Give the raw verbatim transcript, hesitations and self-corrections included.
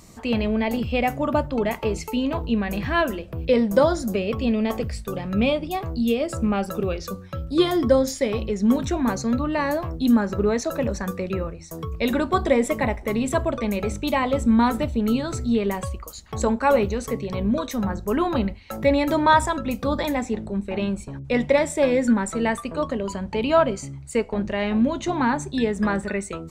Tiene una ligera curvatura, es fino y manejable. El dos B tiene una textura media y es más grueso. Y el dos C es mucho más ondulado y más grueso que los anteriores. El grupo tres se caracteriza por tener espirales más definidos y elásticos. Son cabellos que tienen mucho más volumen, teniendo más amplitud en la circunferencia. El tres C es más elástico que los anteriores, se contrae mucho más y es más reseco.